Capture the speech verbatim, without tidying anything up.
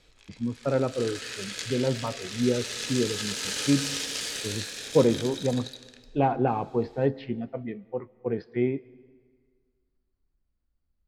Hicimos para la producción de las baterías y de los microchips. Entonces, por eso, digamos, la, la apuesta de China también por, por este